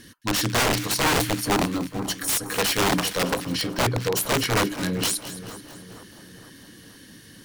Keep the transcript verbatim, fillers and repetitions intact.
Мы считаем, что самый эффективный путь к сокращению масштабов нищеты – это устойчивая экономическая